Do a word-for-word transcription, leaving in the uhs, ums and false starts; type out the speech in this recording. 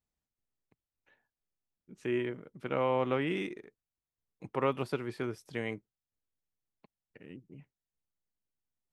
Sí, pero lo vi por otro servicio de streaming. Eh,